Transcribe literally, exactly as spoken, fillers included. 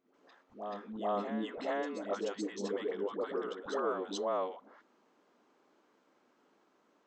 Um, you um, can, you can adjust these to make it look like there's a curve as well.